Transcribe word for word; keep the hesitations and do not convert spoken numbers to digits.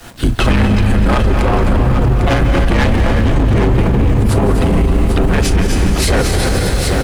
He claimed another daughter and began a new building for the domestic service.